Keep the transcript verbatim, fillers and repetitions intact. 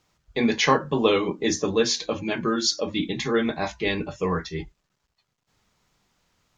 In the chart below is the list of members of the Interim Afghan Authority.